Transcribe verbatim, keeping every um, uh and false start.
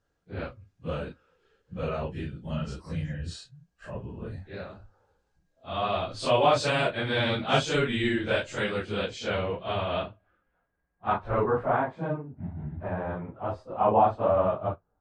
Yeah. But but I'll be one of the cleaners probably. Yeah. Uh, so I watched that, and then I showed you that trailer to that show, uh, October Faction, mm-hmm. and I, I watched a, a